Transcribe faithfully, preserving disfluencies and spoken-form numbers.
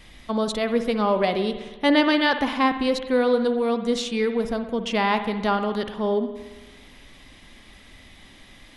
almost everything already, and am I not the happiest girl in the world this year with Uncle Jack and Donald at home?